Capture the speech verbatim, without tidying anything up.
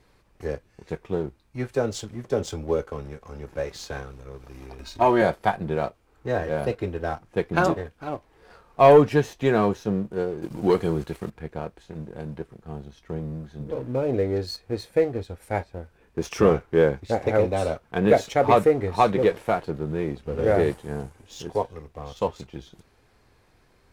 Yeah, it's a clue. You've done some. You've done some work on your on your bass sound over the years. Oh yeah, fattened it up. Yeah, yeah. thickened it up. Thickened How? it. How? Oh, just you know, some uh, working with different pickups and and different kinds of strings and. Well, mainly is his fingers are fatter. It's true. Yeah. He's thickened that up. And it's chubby hard, fingers. hard to Look. get fatter than these, but yeah. I did. Yeah. Squat little bastards. Sausages.